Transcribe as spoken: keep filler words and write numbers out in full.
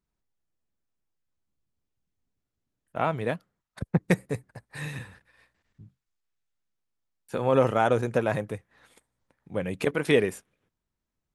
Ah, mira. Somos los raros entre la gente. Bueno, ¿y qué prefieres?